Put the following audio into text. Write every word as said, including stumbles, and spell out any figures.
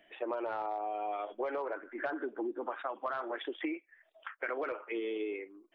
Semana, bueno, gratificante, un poquito pasado por agua, eso sí, pero bueno, eh,